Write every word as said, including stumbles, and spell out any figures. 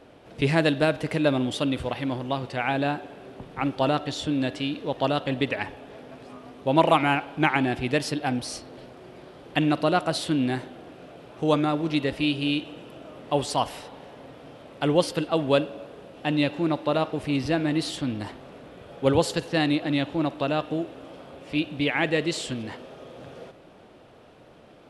في هذا الباب تكلم المصنف رحمه الله تعالى عن طلاق السنة وطلاق البدعة، ومر معنا في درس الأمس أن طلاق السنة هو ما وجد فيه أوصاف. الوصف الأول أن يكون الطلاق في زمن السنة، والوصف الثاني أن يكون الطلاق في بعدد السنة.